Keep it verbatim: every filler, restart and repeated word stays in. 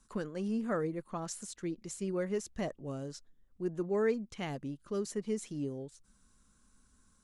Subsequently, he hurried across the street to see where his pet was, with the worried Tabby close at his heels.